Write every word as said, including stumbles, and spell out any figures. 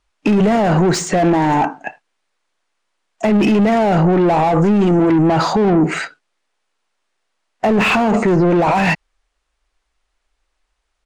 إله السماء، الإله العظيم المخوف، الحافظ العهد